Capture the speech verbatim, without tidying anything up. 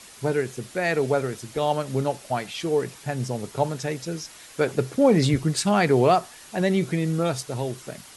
Whether it's a bed or whether it's a garment, we're not quite sure. It depends on the commentators. But the point is you can tie it all up and then you can immerse the whole thing.